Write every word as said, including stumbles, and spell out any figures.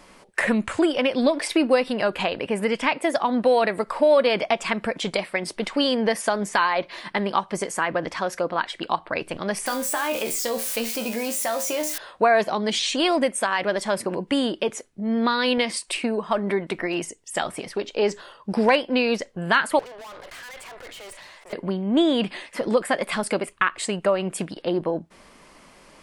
complete, and it looks to be working okay because the detectors on board have recorded a temperature difference between the sun side and the opposite side where the telescope will actually be operating. On the sun side, it's still fifty degrees Celsius, whereas on the shielded side where the telescope will be, it's minus two hundred degrees Celsius, which is great news. That's what we want, the kind of temperatures that we need, so it looks like the telescope is actually going to be able